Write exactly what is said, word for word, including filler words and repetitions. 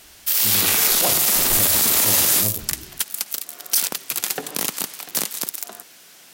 Quite prepared to try another.